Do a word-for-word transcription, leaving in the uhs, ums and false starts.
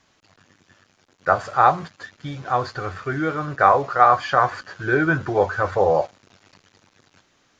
Das Amt ging aus der früheren Gaugrafschaft Löwenburg hervor.